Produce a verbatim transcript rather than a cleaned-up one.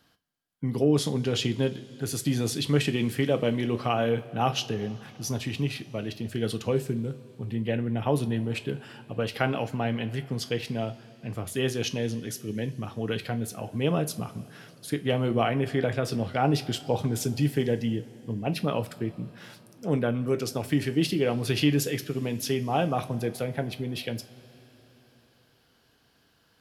einen großen Unterschied. Ne? Das ist dieses, ich möchte den Fehler bei mir lokal nachstellen. Das ist natürlich nicht, weil ich den Fehler so toll finde und den gerne mit nach Hause nehmen möchte, aber ich kann auf meinem Entwicklungsrechner einfach sehr, sehr schnell so ein Experiment machen oder ich kann es auch mehrmals machen. Wir haben ja über eine Fehlerklasse noch gar nicht gesprochen. Das sind die Fehler, die nur manchmal auftreten. Und dann wird es noch viel, viel wichtiger. Da muss ich jedes Experiment zehnmal machen und selbst dann kann ich mir nicht ganz